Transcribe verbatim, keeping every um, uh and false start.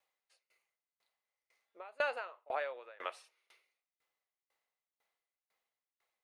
松田さん、おはようございます。